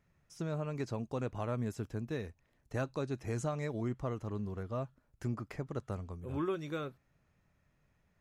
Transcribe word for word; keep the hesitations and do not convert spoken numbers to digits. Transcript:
했으면 하는 게 정권의 바람이었을 텐데 대학가요제 대상의 오일팔을 다룬 노래가 등극해버렸다는 겁니다. 물론 이거